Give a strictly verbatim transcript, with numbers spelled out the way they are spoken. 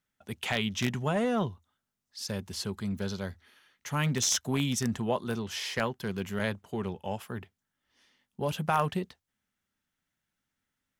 "The caged whale," said the soaking visitor, trying to squeeze into what little shelter the dread portal offered. "What about it?"